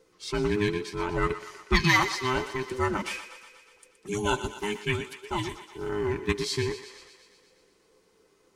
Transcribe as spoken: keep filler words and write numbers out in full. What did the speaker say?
So you need it to that one. But yes, no, thank you very much. You're welcome. Thank you. Uh, good to see you.